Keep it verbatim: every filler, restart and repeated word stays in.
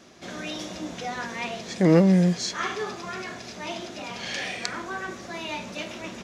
Green guy. Say, Mommy. I don't want to play that game. I want to play a different